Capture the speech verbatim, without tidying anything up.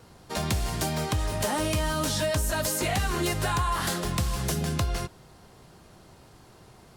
Да я уже совсем не та.